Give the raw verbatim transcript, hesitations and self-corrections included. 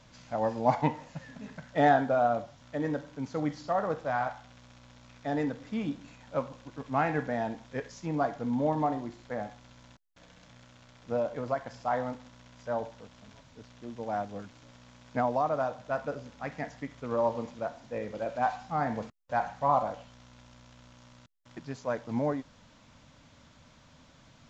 however long. and uh, and in the and so we started with that, and in the peak of Reminder Band, it seemed like the more money we spent, the it was like a silent salesperson, this Google AdWords. Now a lot of that that doesn't I can't speak to the relevance of that today, but at that time with that product, it's just like the more you